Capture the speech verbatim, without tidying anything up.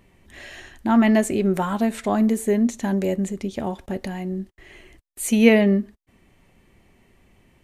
Na, wenn das eben wahre Freunde sind, dann werden sie dich auch bei deinen Zielen